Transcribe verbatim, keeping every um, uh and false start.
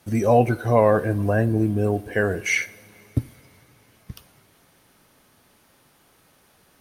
The Aldercar in Langley Mill parish.